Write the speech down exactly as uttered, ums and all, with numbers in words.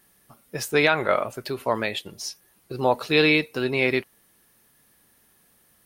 is the younger of the two formations, with more clearly delineated